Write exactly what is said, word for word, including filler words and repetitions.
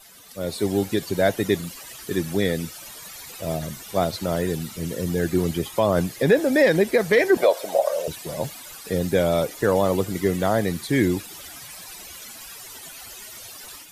Uh, so we'll get to that. They did they did win uh, last night, and, and, and they're doing just fine. And then the men, they've got Vanderbilt tomorrow as well. And uh, Carolina looking to go nine and two.